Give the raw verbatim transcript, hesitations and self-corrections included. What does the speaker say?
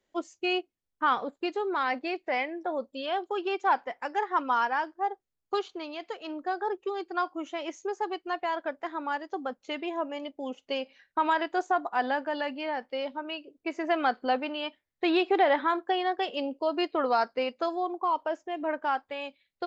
उसकी, हाँ उसकी जो माँ की फ्रेंड होती है वो ये चाहते हैं, अगर हमारा घर खुश नहीं है तो इनका घर क्यों इतना खुश है, इसमें सब इतना प्यार करते हैं, हमारे तो बच्चे भी हमें नहीं पूछते, हमारे तो सब अलग अलग ही रहते हैं, हमें किसी से मतलब ही नहीं है, तो ये क्यों रह रहे हैं? हम कहीं ना कहीं इनको भी तुड़वाते हैं, तो वो उनको आपस में भड़काते हैं।